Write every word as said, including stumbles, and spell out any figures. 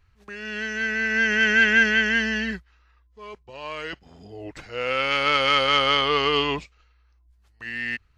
me, the Bible tells me.